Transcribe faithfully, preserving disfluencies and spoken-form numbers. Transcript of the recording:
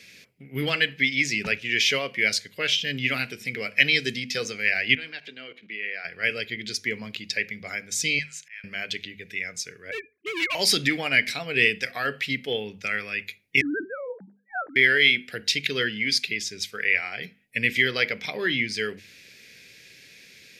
we want it to be easy. Like you just show up, you ask a question. You don't have to think about any of the details of A I. You don't even have to know it can be A I, right? Like it could just be a monkey typing behind the scenes and magic, you get the answer, right? We also do want to accommodate. There are people that are like in very particular use cases for A I. And if you're like a power user,